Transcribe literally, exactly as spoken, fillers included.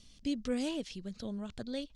"Be brave," he went on rapidly.